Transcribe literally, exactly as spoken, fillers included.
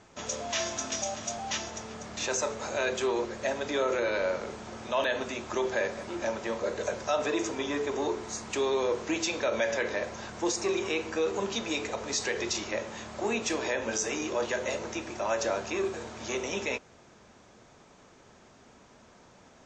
शाह साहब, जो अहमदी और नॉन अहमदी ग्रुप है अहमदियों का, आई एम वेरी फेमिलियर कि वो जो प्रीचिंग का मेथड है वो उसके लिए एक उनकी भी एक अपनी स्ट्रेटजी है। कोई जो है मिर्ज़ई और या अहमदी भी आ जाके ये नहीं कहेंगे